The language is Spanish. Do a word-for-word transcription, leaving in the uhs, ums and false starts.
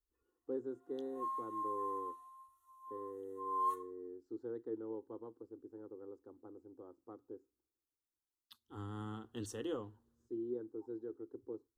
Pues es que cuando eh, sucede que hay nuevo papa, pues empiezan a tocar las campanas en todas partes. Ah, ¿en serio? Sí, entonces yo creo que pues